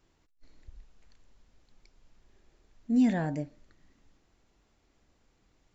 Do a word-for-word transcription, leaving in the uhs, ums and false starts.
не рады